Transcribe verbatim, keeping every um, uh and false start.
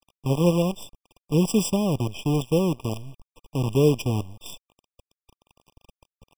Nevertheless, in society she is very good and very generous.